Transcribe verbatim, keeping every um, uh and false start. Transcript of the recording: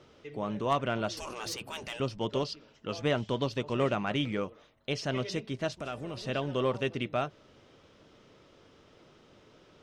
Cuando abran las urnas y cuenten los votos, los vean todos de color amarillo. Esa noche quizás para algunos será un dolor de tripa,